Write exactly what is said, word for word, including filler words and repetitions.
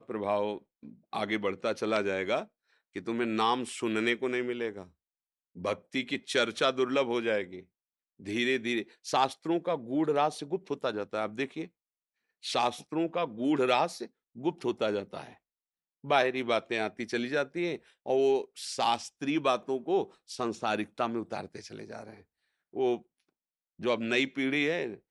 प्रभाव आगे बढ़ता चला जाएगा कि तुम्हें नाम सुनने को नहीं मिलेगा, भक्ति की चर्चा दुर्लभ हो जाएगी। धीरे धीरे शास्त्रों का गूढ़ रहस्य गुप्त होता जाता है। आप देखिए, शास्त्रों का गूढ़ रहस्य गुप्त होता जाता है, बाहरी बातें आती चली जाती हैं और वो शास्त्रीय बातों को संसारिकता में उतारते चले जा रहे हैं। वो जो अब नई पीढ़ी है